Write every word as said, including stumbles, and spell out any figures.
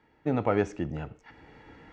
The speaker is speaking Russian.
И на повестке дня.